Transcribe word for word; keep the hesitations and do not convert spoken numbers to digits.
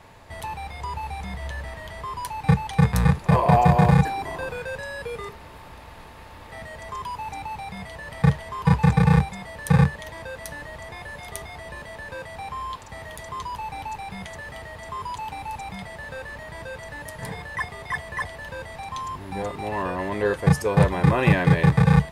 Got more. I wonder if I still have my money I made.